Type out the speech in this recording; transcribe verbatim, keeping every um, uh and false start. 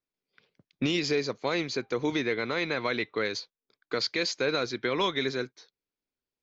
Nii seisab vaimsete huvidega naine valiku ees - kas kesta edasi bioloogiliselt?